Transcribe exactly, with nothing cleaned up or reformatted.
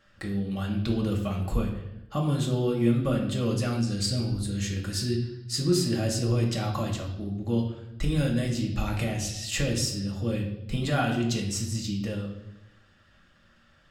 给我蛮多的反馈。他们说原本就有这样子的生活哲学，可是时不时还是会加快脚步。不过听了那集 podcast， 确实会停下来去检视自己的